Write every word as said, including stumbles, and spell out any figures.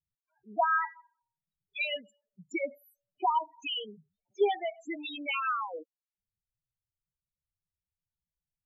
That is disgusting. Give it to me now.